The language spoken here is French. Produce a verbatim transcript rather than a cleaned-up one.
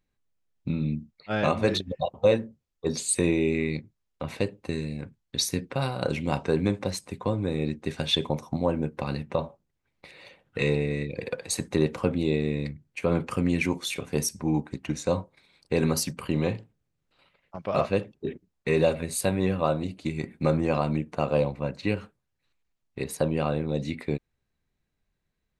Hmm. Ouais, En fait, je me rappelle, elle s'est, en fait, euh, je sais pas, je me rappelle même pas c'était quoi, mais elle était fâchée contre moi, elle me parlait pas. Et euh, c'était les premiers, tu vois, mes premiers jours sur Facebook et tout ça. Et elle m'a supprimé. En sympa. fait, elle avait sa meilleure amie qui est ma meilleure amie, pareil, on va dire. Et sa meilleure amie m'a dit que